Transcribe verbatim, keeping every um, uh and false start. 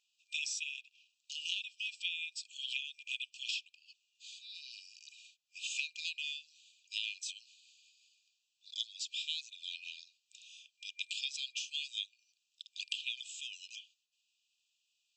They said, a lot of my fans are young and impressionable. I think I know the answer. I'm almost positive I know. But because I'm trailing, I can't afford it.